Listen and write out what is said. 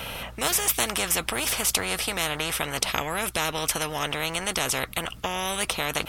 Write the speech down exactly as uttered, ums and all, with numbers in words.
Moses then gives a brief history of humanity from the Tower of Babel to the wandering in the desert and all the care that